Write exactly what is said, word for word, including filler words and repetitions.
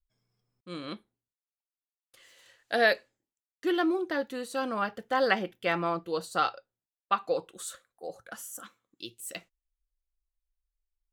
Mm. Ö, kyllä mun täytyy sanoa, että tällä hetkellä mä oon tuossa pakotuskohdassa itse.